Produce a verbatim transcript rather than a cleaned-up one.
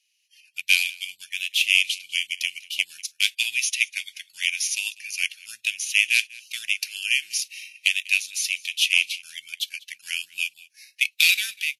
about, oh, we're going to change the way we deal with keywords. I always take that with a grain of salt because I've heard them say that thirty times, and it doesn't seem to change very much at the ground level. The other big